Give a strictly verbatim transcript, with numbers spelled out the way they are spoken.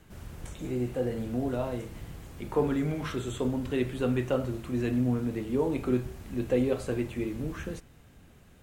tous les états d'animaux là, et, et comme les mouches se sont montrées les plus embêtantes de tous les animaux, même des lions, et que le, le tailleur savait tuer les mouches,